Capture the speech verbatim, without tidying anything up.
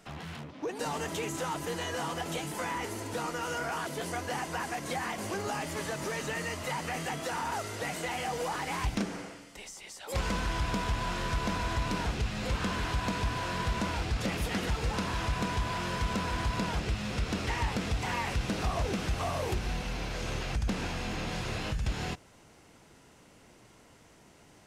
When all the key stops and then all the key friends don't know their options from their packages. When life is a prison and death is a door, they say you want it. This is a war. This is a war. Hey, hey, oh, oh.